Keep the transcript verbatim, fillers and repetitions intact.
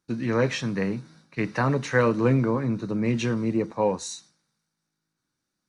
to the election day, Caetano trailed Lingo into the major media polls.